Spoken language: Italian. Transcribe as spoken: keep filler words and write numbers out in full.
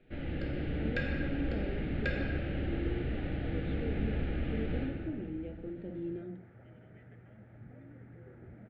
Famiglia contadina.